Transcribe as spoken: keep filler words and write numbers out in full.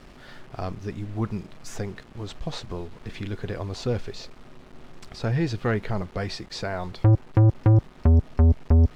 um, that you wouldn't think was possible if you look at it on the surface. So here's a very kind of basic sound.